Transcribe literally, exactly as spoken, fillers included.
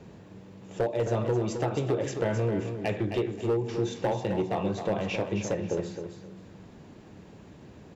For example, we're starting to experiment with aggregate flow through stores and department stores and shopping centers.